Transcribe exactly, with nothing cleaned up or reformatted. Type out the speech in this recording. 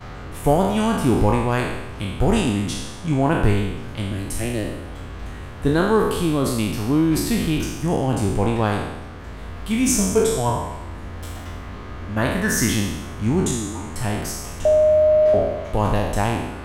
Finding your ideal body weight and body image you want to be and maintain it. The number of kilos you need to lose to hit your ideal body weight. Give yourself a time. Make a decision you will do what it takes by that date.